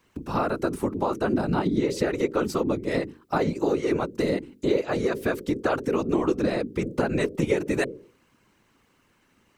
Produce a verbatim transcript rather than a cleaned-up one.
ಭಾರತದ ಫುಟ್ಬಾಲ್ ತಂಡನ ಏಷ್ಯಾಡ್ಗೆ ಕಳ್ಸೋ ಬಗ್ಗೆ I O A ಮತ್ತೆ ಎ ಐ ಎಫ್ ಎಫ್ ಕಿತ್ತಾಡ್ತಿರೋದ್ ನೋಡಿದ್ರೆ ಪಿತ್ತ ನೆತ್ತಿಗೇರ್ತಿದೆ.